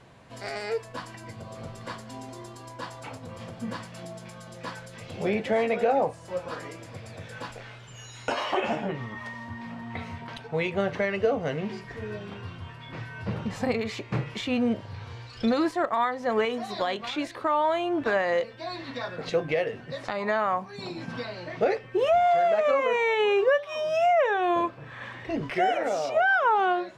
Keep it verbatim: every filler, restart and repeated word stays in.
Where are you trying to go? Where are you gonna try to go, honey? It's like she, she moves her arms and legs like she's crawling, but she'll get it. I know. Look. Yay! Turn back over. Look at you. Good girl. Good job.